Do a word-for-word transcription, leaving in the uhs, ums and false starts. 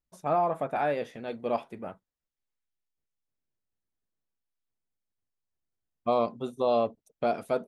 هعرف اتعايش هناك براحتي بقى. اه بالظبط. ف... ف...